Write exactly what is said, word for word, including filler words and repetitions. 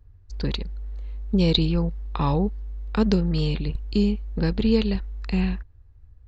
turi Nerijau, Au, Adomėlį, I, Gabrielę, E.